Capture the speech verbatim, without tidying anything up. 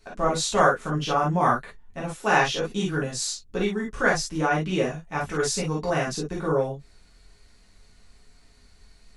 brought a start from John Mark and a flash of eagerness, but he repressed the idea after a single glance at the girl.